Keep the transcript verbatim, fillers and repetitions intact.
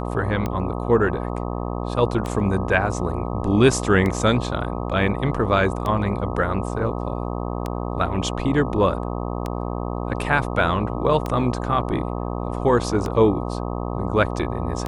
for him on the quarterdeck, sheltered from the dazzling, blistering sunshine by an improvised awning of brown sailcloth, lounged Peter Blood, a calf-bound, well-thumbed copy of Horace's Odes, neglected in his